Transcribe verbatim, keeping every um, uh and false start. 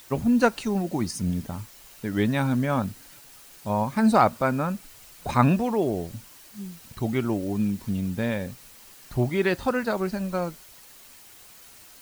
혼자 키우고 있습니다. 왜냐하면 어, 한수 아빠는 광부로 음. 독일로 온 분인데 독일에 터를 잡을 생각이